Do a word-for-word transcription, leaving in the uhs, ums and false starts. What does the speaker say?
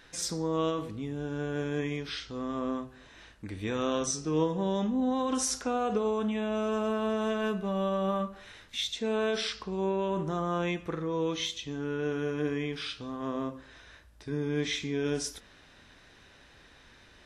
Sławniejsza gwiazdo morska do nieba, ścieżko najprościejsza, Tyś jest